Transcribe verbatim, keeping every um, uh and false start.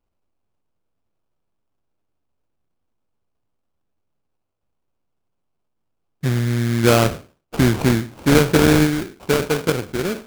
Mm, ya, sí, sí, sí, a ese, sí, a ese te refieres.